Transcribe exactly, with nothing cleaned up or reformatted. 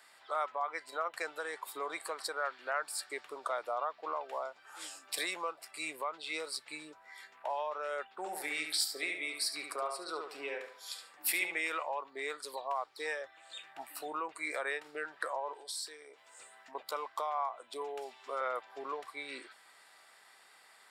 बाग जना के अंदर एक फ्लोरिकल्चर एंड लैंडस्केपिंग का इदारा खुला हुआ है। थ्री मंथ की, वन ईयर्स की और टू वीक्स थ्री वीक्स की क्लासेस होती है। फीमेल और मेल्स वहाँ आते हैं, फूलों की अरेंजमेंट और उससे मुतल्लिका जो फूलों की